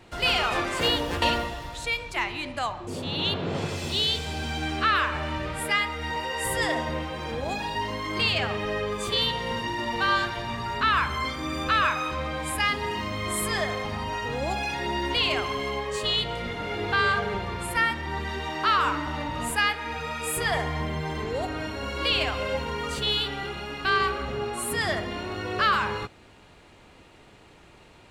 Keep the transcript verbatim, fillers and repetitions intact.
六七零，伸展运动起，一、二、三、四、五、六、七、八、二、二、三、四、五、六、七、八、三、二、三、四、五、六、七、八、四、二。